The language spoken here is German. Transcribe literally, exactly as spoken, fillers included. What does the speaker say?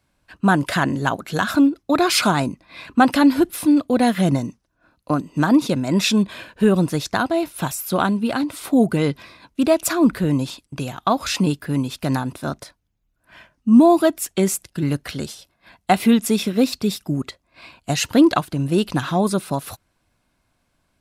Man kann laut lachen oder schreien, man kann hüpfen oder rennen. Und manche Menschen hören sich dabei fast so an wie ein Vogel, wie der Zaunkönig, der auch Schneekönig genannt wird. Moritz ist glücklich. Er fühlt sich richtig gut. Er springt auf dem Weg nach Hause vor Freude